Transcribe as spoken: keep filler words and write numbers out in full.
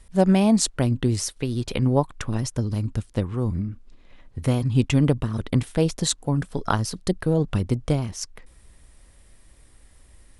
The man sprang to his feet and walked twice the length of the room. Then he turned about and faced the scornful eyes of the girl by the desk.